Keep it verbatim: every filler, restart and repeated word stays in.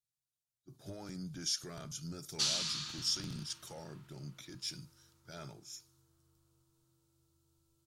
The poem describes mythological scenes carved on kitchen panels.